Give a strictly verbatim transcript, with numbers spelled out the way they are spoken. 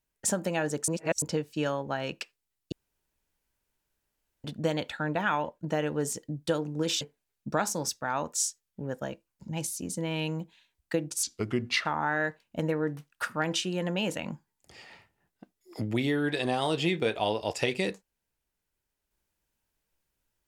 something I was expecting to feel like. Then it turned out that it was delicious Brussels sprouts with like nice seasoning, good a good char, and they were crunchy and amazing. Weird analogy, but I'll I'll take it.